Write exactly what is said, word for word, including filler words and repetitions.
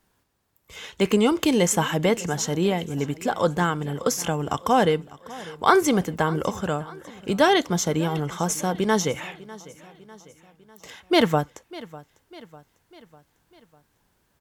لكن يمكن لصاحبات المشاريع يلي بيتلقوا الدعم من الأسرة والأقارب وأنظمة الدعم الأخرى إدارة مشاريعهم الخاصة بنجاح. ميرفت